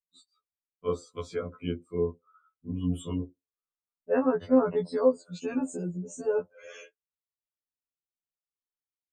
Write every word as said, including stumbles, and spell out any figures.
was, was hier abgeht, so, so, so. Ja, klar, denke ich auch, ich verstehe das ja, also das ist ja,